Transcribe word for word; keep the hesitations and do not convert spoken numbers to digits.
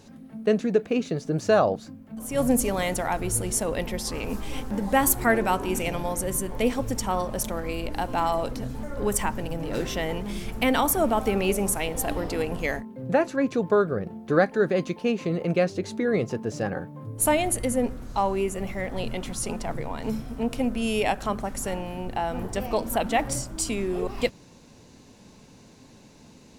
than through the patients themselves. Seals and sea lions are obviously so interesting. The best part about these animals is that they help to tell a story about what's happening in the ocean and also about the amazing science that we're doing here. That's Rachel Bergeron, Director of Education and Guest Experience at the Center. Science isn't always inherently interesting to everyone. It can be a complex and um, difficult subject to get